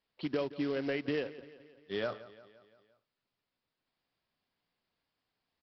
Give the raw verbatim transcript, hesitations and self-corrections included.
Kidoku, and they did. Yep.